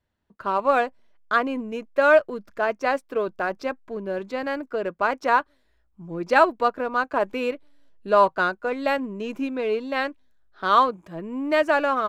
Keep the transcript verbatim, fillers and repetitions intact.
सुखावळ आनी नितळ उदकाच्या स्रोतांचें पुनर्जनन करपाच्या म्हज्या उपक्रमाखातीर लोकांकडल्यान निधी मेळिल्ल्यान हांव धन्य जालों हां.